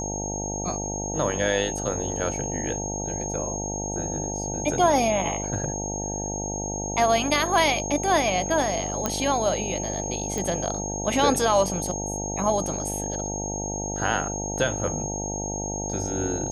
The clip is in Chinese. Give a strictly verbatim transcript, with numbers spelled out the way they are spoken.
嗯，那我应该超能力应该要选预言，我就可以知道这是是不是真的。哎、欸，对耶，哎、欸，我应该会，哎、欸，对耶，对耶，我希望我有预言的能力，是真的。我希望知道我什么时候死，然后我怎么死的。哈，这样很就是